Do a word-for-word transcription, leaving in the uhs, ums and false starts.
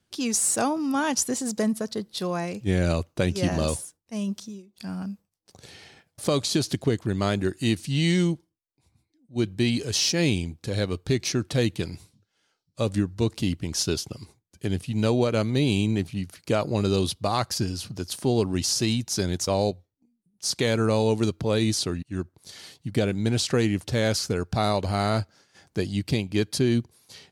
Thank you so much. This has been such a joy. Yeah. Thank yes. you, Mo. Thank you, John. Folks, just a quick reminder, if you would be ashamed to have a picture taken of your bookkeeping system, and if you know what I mean, if you've got one of those boxes that's full of receipts and it's all scattered all over the place, or you're, you've got administrative tasks that are piled high that you can't get to,